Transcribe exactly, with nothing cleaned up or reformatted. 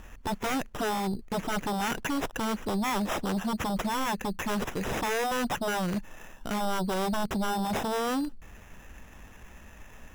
At that time, if I could not trust God for this when he can tell I could trust for so much more, are you ready to be missionary?